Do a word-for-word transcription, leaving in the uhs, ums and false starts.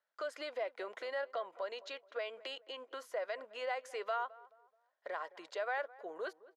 कसली vacuum cleaner कंपनीची twenty into seven गिरायक सेवा? रातीच्या वेळार कोणूच